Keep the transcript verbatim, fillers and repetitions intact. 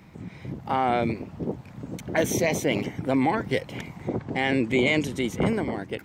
um, assessing the market and the entities in the market